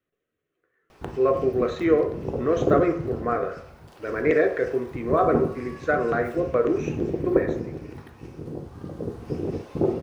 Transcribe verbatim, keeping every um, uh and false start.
La població no estava informada, de manera que continuaven utilitzant l'aigua per ús domèstic.